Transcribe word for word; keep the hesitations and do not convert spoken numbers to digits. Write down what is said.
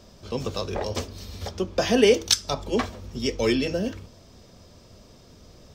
तो मैं बता देता हूँ। तो पहले आपको ये ऑयल लेना है,